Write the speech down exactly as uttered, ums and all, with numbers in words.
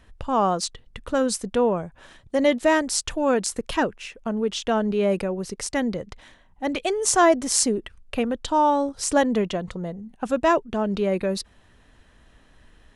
paused to close the door, then advanced towards the couch on which Don Diego was extended, and inside the suit came a tall, slender gentleman of about Don Diego's